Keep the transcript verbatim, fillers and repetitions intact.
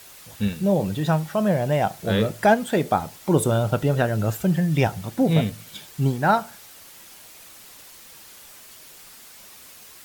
嗯，那我们就像双面人那样，我们干脆把布鲁斯韦恩和蝙蝠侠人格分成两个部分。嗯、你呢？